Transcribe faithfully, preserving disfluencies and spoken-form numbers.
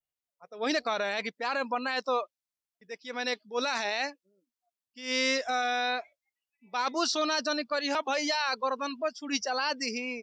हाँ तो वही ना कह रहे हैं कि प्यार में बनना है तो देखिए मैंने एक बोला है कि आ, बाबू सोना जन करी भैया गर्दन पर छुरी चला दी।